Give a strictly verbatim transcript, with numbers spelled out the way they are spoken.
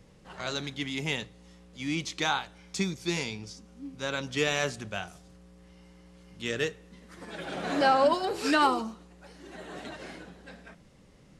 All right, let me give you a hint. You each got two things that I'm jazzed about. Get it? No. No.